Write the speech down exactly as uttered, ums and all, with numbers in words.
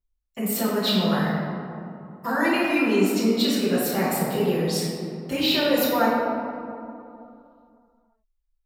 and so much more. Our interviewees didn't just give us facts and figures, they showed us why